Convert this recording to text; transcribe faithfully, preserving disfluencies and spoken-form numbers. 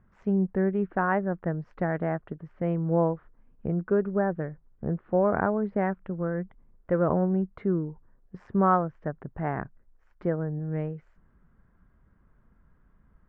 seen thirty-five of them start after the same wolf in good weather, and four hours afterward there were only two, the smallest of the pack, still in the race.